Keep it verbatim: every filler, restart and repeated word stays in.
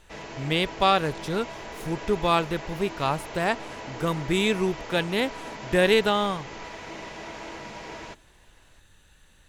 में भारत च फुटबाल दे भविक्ख आस्तै गंभीर रूप कन्नै डरे दा आं।